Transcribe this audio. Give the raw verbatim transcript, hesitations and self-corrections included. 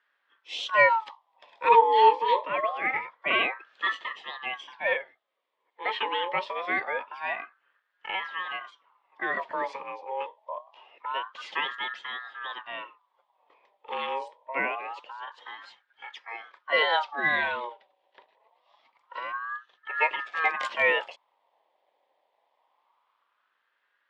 This should be impressive as that, right? Yes, it is. Oh, of course it is, man. Look, the strange name sounds really good. Yes, there it is, because that's his. That's right. That's real. Um, I'm going to try to